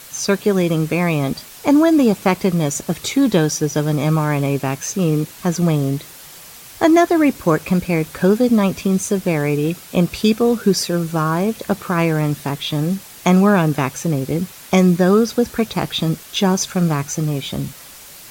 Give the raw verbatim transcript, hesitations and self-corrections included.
circulating variant and when the effectiveness of two doses of an mRNA vaccine has waned. Another report compared COVID nineteen severity in people who survived a prior infection and were unvaccinated, and those with protection just from vaccination.